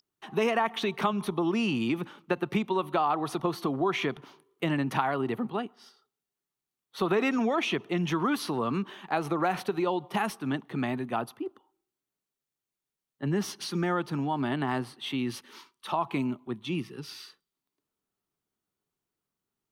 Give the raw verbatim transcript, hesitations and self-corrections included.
They had actually come to believe that the people of God were supposed to worship in an entirely different place. So they didn't worship in Jerusalem as the rest of the Old Testament commanded God's people. And this Samaritan woman, as she's talking with Jesus,